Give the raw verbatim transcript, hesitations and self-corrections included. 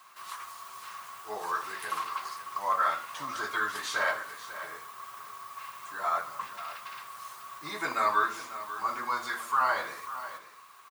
Or they can water on Tuesday, Thursday, Saturday, okay? If you're odd numbers. Even numbers, Monday, Wednesday, Friday.